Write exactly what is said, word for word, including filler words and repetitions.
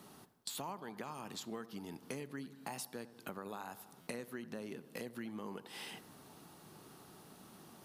Sovereign God is working in every aspect of our life, every day of every moment.